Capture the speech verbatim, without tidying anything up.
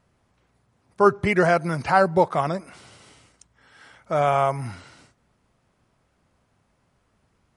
First Peter had an entire book on it. Um,